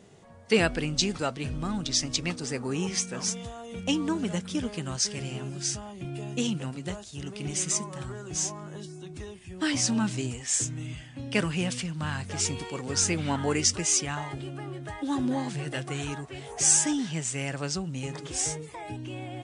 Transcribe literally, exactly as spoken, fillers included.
Tem aprendido a abrir mão de sentimentos egoístas em nome daquilo que nós queremos e em nome daquilo que necessitamos. Mais uma vez, quero reafirmar que sinto por você um amor especial, um amor verdadeiro, sem reservas ou medos.